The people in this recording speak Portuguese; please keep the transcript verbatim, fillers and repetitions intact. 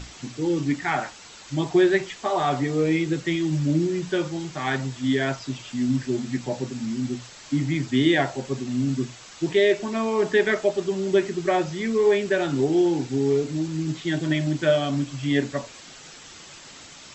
e tudo. E, cara, uma coisa que te falava, eu ainda tenho muita vontade de assistir um jogo de Copa do Mundo e viver a Copa do Mundo. Porque quando eu teve a Copa do Mundo aqui do Brasil, eu ainda era novo, eu não, não tinha também muita, muito dinheiro para